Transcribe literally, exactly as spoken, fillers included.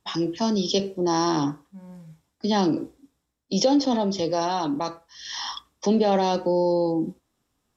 방편이겠구나. 음. 그냥 이전처럼 제가 막 분별하고